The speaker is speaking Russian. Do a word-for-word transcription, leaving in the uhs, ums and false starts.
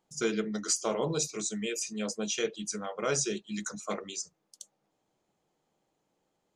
или многосторонность, разумеется, не означает единообразие или конформизм.